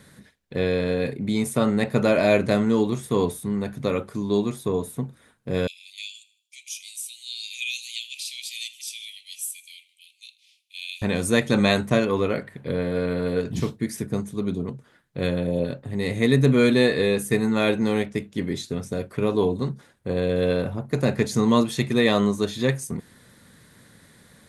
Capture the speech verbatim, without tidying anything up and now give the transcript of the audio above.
Ee, bir insan ne kadar erdemli olursa olsun, ne kadar akıllı olursa olsun, e, güç insanı herhalde yavaş yavaş ele geçirir gibi hissediyorum ben de. Hani özellikle mental olarak e, çok büyük sıkıntılı bir durum. E, hani hele de böyle e, senin verdiğin örnekteki gibi işte mesela kral oldun. E, hakikaten kaçınılmaz bir şekilde yalnızlaşacaksın.